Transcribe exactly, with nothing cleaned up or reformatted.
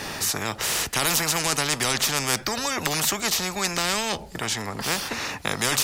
있어요. 다른 생선과 달리 멸치는 왜 똥을 몸속에 지니고 있나요? 이러신 건데 멸치